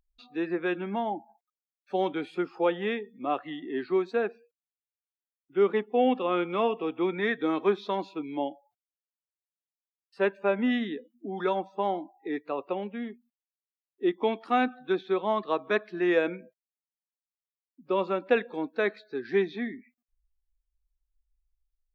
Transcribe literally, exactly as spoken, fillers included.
des événements font de ce foyer, Marie et Joseph, de répondre à un ordre donné d'un recensement. Cette famille où l'enfant est attendu est contrainte de se rendre à Bethléem. Dans un tel contexte, Jésus